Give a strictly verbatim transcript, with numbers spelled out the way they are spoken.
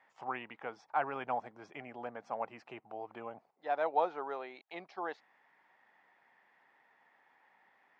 three, because I really don't think there's any limits on what he's capable of doing. Yeah, that was a really interesting...